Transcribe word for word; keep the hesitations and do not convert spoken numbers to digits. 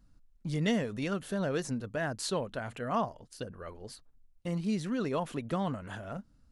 "You know, the old fellow isn't a bad sort after all," said Ruggles, "and he's really awfully gone on her.